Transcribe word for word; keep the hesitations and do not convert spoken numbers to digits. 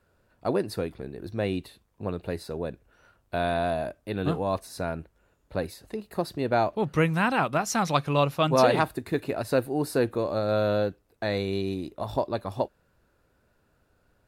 I went to Oakland. It was made, one of the places I went, uh, in a little oh. artisan place. I think it cost me about... Well, bring that out. That sounds like a lot of fun, well, too. Well, I have to cook it. So I've also got a, a, a hot, like a hot...